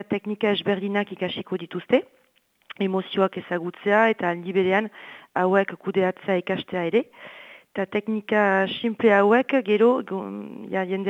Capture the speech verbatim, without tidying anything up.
teknika ezberdinak ikasiko dituzte, emozioak ezagutzea eta aldi berean hauek kudeatzea ikastea ere. Eta teknika simple hauek gero ja, jende